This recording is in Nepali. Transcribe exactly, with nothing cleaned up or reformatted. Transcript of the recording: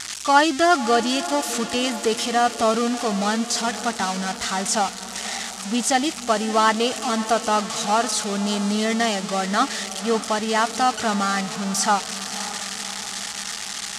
कैद गरिएको फुटेज देखेर तरुणको मन छटपटाउन थाल्छ। विचलित परिवारले अन्ततः घर छोड्ने निर्णय गर्न यो पर्याप्त प्रमाण हुन्छ।